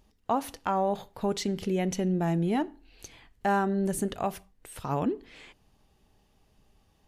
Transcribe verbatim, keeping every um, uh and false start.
oft auch Coaching-Klientinnen bei mir. Ähm, das sind oft Frauen,